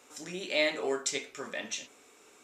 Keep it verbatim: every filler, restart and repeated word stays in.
Flea and or tick prevention.